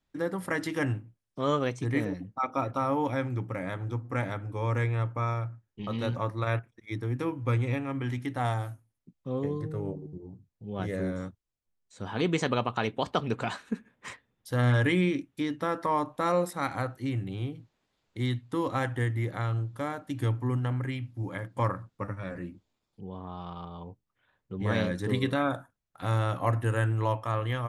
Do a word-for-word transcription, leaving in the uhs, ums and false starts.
Kita itu fried chicken. Oh, fried Jadi kalau chicken. kakak tahu ayam geprek, ayam geprek, ayam goreng apa, Mm-mm. outlet-outlet gitu, itu banyak yang ngambil di kita. Kayak gitu. Oh, Iya. waduh. Sehari bisa berapa kali potong tuh, Kak? Sehari kita total saat ini itu ada di angka tiga puluh enam ribu ekor per hari. Wow, Ya, lumayan jadi tuh. kita eh, orderan lokalnya